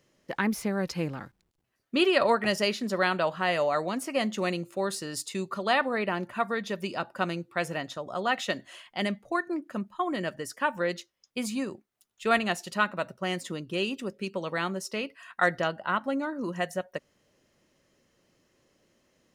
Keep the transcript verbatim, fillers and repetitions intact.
I'm Sarah Taylor. Media organizations around Ohio are once again joining forces to collaborate on coverage of the upcoming presidential election. An important component of this coverage is you. Joining us to talk about the plans to engage with people around the state are Doug Oplinger, who heads up the